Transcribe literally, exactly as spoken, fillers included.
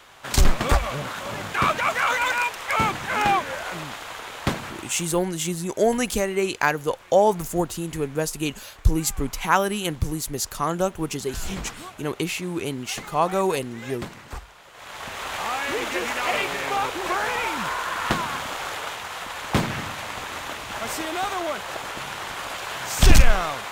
She's only she's the only candidate out of the all of the fourteen to investigate police brutality and police misconduct, which is a huge, you know, issue in Chicago. And you know, I just ate my brain. I see another one. Sit down.